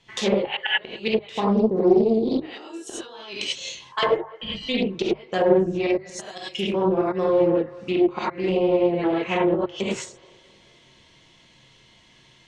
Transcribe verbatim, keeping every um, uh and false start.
Can maybe twenty-three. So like, I didn't get those years that like, people normally would be partying or like having little kids.